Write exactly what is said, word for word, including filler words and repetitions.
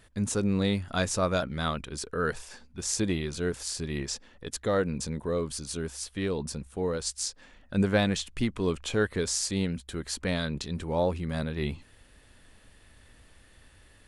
And suddenly I saw that mount as earth, the city as earth's cities, its gardens and groves as earth's fields and forests, and the vanished people of Turkis seemed to expand into all humanity.